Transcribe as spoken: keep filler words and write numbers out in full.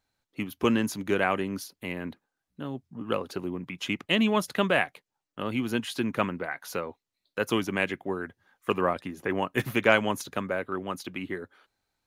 He was putting in some good outings, and no, relatively wouldn't be cheap. And he wants to come back. Well, he was interested in coming back, so that's always a magic word for the Rockies. They want if the guy wants to come back or he wants to be here.